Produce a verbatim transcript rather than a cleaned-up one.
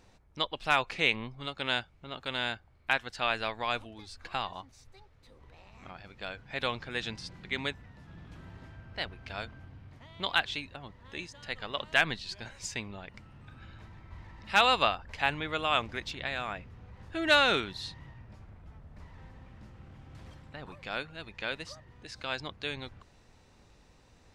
Not the Plough King. We're not gonna. We're not gonna advertise our rival's car. Right, here we go. Head-on collision to begin with. There we go. Not actually. Oh, these take a lot of damage. It's gonna seem like. However, can we rely on glitchy A I? Who knows? There we go. There we go. This this guy's not doing a